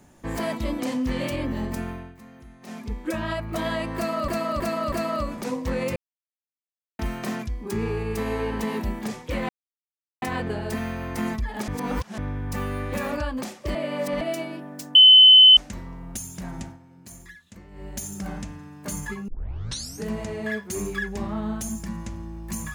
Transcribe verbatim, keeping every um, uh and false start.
Such an ending. You drive my go go go go away. We're living together. You're gonna stay. Everyone.